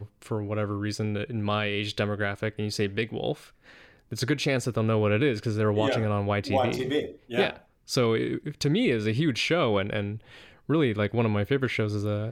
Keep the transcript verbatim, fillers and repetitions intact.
for whatever reason in my age demographic, and you say Big Wolf, it's a good chance that they'll know what it is because they're watching yeah. it on Y T V. Y T V, yeah. yeah. So it, to me, it's a huge show, and, and really like one of my favorite shows as a